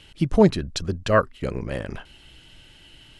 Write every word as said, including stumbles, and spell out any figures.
He pointed to the dark young man.